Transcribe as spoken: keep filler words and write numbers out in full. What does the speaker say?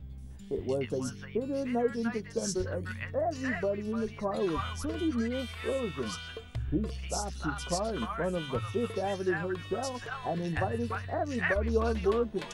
It was a bitter night in December, and everybody in the car was pretty near frozen. He stopped his car in front of the Fifth Avenue Hotel and invited everybody on board to